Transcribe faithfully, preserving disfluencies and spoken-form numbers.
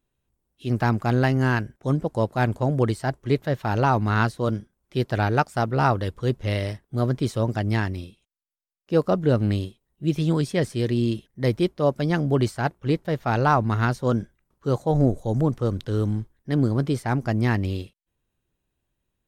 อิงตามการรายงานผลประกอบการของบริษัทผลิตไฟฟ้าลาวมหาชนที่ตลาดหลักทรัพย์ลาวได้เผยแพร่เมื่อวันที่สองกันยายนนี้เกี่ยวกับเรื่องนี้วิทยุเอเชียเสรีได้ติดต่อไปยังบริษัทผลิตไฟฟ้าลาวมหาชนเพื่อขอรู้ข้อมูลเพิ่มเติมในมื้อวันที่สามกันยายนนี้